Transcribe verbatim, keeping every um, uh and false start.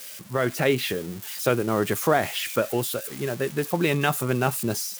rotation so that Norwich are fresh, but also, you know, there's probably enough of enoughness